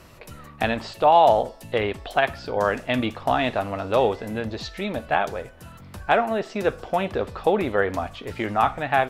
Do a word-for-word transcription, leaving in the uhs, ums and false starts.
and install a Plex or an Emby client on one of those and then just stream it that way. I don't really see the point of Kodi very much if you're not going to have